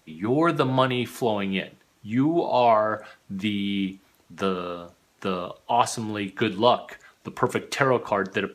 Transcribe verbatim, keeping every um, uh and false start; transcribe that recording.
You're the money flowing in. You are the, the, the awesomely good luck, the perfect tarot card that